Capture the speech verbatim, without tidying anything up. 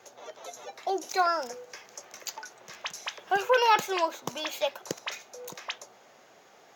Oh, darn. I just want to watch the most basic